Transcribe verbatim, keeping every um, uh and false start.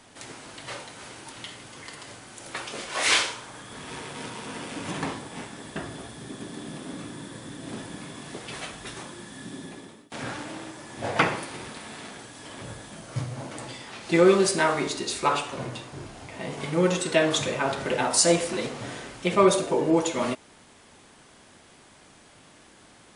The oil has now reached its flash point. Okay. In order to demonstrate how to put it out safely, if I was to put water on it,